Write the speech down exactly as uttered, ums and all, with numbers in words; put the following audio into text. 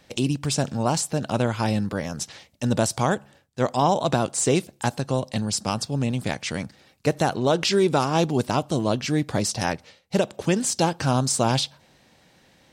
eighty percent less than other high-end brands. And the best part? They're all about safe, ethical, and responsible manufacturing. Get that luxury vibe without the luxury price tag. Hit up quince.com slash